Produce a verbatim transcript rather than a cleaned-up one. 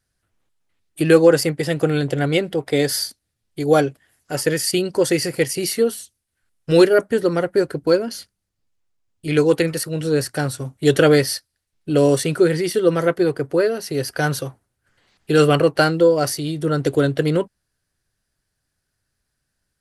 Y luego ahora sí empiezan con el entrenamiento, que es igual, hacer cinco o seis ejercicios muy rápidos, lo más rápido que puedas, y luego treinta segundos de descanso. Y otra vez, los cinco ejercicios lo más rápido que puedas y descanso. Y los van rotando así durante cuarenta minutos.